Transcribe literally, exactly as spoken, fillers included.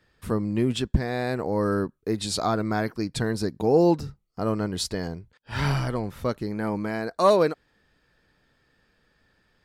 from New Japan, or it just automatically turns it gold? I don't understand. I don't fucking know, man. Oh, and